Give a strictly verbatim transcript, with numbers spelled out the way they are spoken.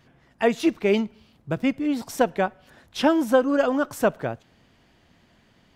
ئەی چی بکەین بە پێی پێویست قسە بکە چەند زەرورە ئەوە قسە بکات